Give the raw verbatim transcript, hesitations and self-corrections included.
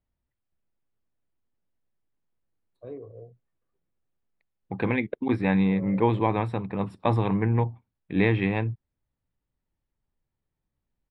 ايوه ايوه. وكمان اتجوز، يعني متجوز واحدة مثلا كانت أصغر منه، اللي هي جيهان.